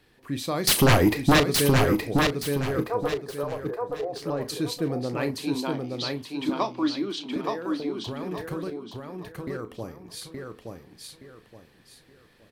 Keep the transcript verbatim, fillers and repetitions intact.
Precise flight, night flight, night flight, flight system in the night system in the nineteen to help reduce to help reduce ground ground airplanes, airplanes, airplanes.